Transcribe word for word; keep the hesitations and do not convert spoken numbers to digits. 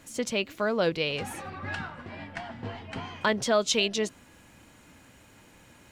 to take furlough days until changes